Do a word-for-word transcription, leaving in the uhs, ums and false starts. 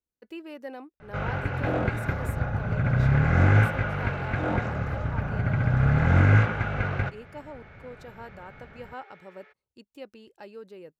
प्रतिवेदनं नवाधिक द्विसहस्रं तमे वर्षे जनसंख्यायाः एकः उत्कोचः दातव्यः अभवत् इत्यपि अयोजयत्।